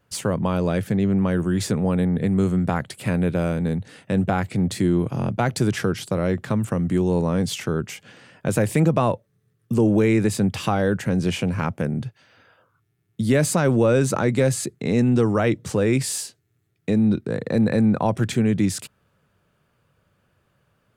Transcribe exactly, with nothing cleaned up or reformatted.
throughout my life, and even my recent one in, in moving back to Canada and and, and back into uh, back to the church that I come from, Beulah Alliance Church. As I think about the way this entire transition happened, yes, I was, I guess, in the right place, in and and opportunities.